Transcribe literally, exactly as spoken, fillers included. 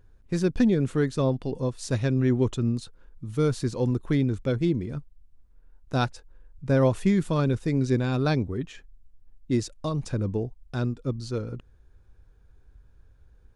His opinion, for example, of Sir Henry Wotton's Verses on the Queen of Bohemia, that there are few finer things in our language, is untenable and absurd.